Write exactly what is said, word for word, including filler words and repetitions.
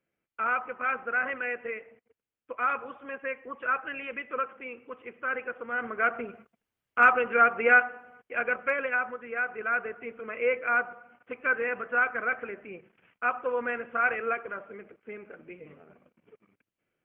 आपके पास दराहिम आए थे तो आप उसमें से कुछ अपने लिए भी तो रखती, कुछ इफ्तारी का सामान मंगाती। आपने जवाब दिया कि अगर पहले आप मुझे याद दिला देती तो मैं एक आध सिक्का जो है बचा कर रख लेती, अब तो वो मैंने सारे अल्लाह के रास्ते में तकसीम कर दी है।